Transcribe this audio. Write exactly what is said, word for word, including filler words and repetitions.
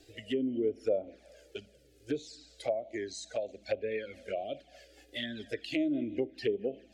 begin with, uh, the, this talk is called the Paideia of God, and at the Canon book table,